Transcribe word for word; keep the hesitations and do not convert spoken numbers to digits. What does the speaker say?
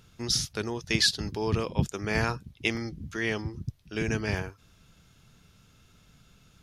forms the northeastern border of the Mare Imbrium lunar mare.